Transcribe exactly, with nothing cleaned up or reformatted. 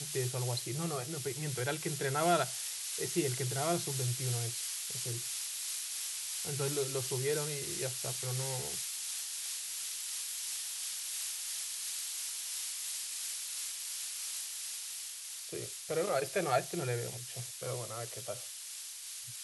o algo así. No, no, no, miento, era el que entrenaba, la, eh, sí, el que entrenaba la sub veintiuno es, es él. Entonces lo, lo subieron y ya está, pero no... Sí, pero no, a este no, a este no le veo mucho, pero bueno, a ver qué tal.